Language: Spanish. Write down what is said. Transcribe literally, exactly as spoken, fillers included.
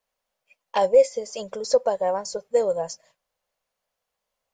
A veces incluso pagaban sus deudas.